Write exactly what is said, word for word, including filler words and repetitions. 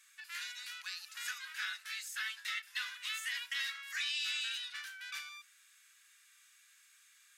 Wait, so Congress signed that note and set them free.